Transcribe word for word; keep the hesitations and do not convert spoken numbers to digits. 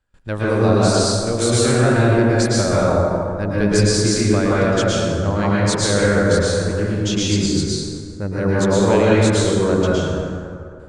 Nevertheless, no sooner had he expelled and been succeeded by attention, gnawing asparagus and eating cheeses, than there was already a store of legend.